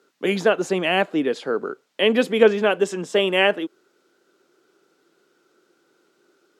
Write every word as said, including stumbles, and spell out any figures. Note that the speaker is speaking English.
But he's not the same athlete as Herbert. And just because he's not this insane athlete...